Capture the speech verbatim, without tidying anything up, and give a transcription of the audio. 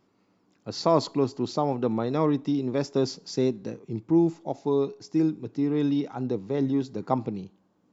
A source close to some of the minority investors said the improved offer still materially undervalues the company